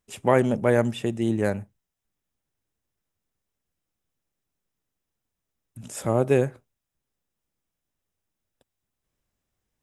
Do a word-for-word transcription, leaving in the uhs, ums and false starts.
Hiç bay, bayan bir şey değil yani. Sade.